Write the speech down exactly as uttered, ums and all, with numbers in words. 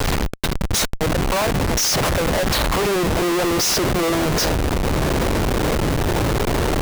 So the brightness of the red, green and yellow signal light